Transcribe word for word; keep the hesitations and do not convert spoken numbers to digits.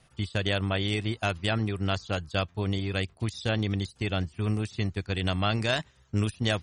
Fisary ary-mahery avy amin'ny orinasa Japony iray kosa ny ministeran'ny Jono sy ny toe-karenamanga nosy ny